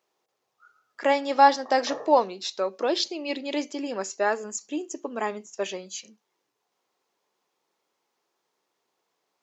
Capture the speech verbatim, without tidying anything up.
Крайне важно также помнить, что прочный мир неразделимо связан с принципом равенства женщин.